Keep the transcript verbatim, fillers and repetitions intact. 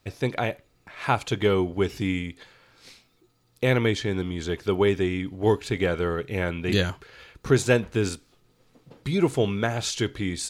I think I have to go with the animation and the music, the way they work together, and they yeah. present this beautiful masterpiece